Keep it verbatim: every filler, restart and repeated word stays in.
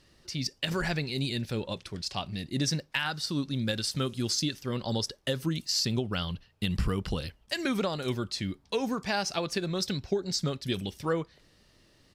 ever having any info up towards top mid. It is an absolutely meta smoke. You'll see it thrown almost every single round in pro play. And moving on over to overpass, I would say the most important smoke to be able to throw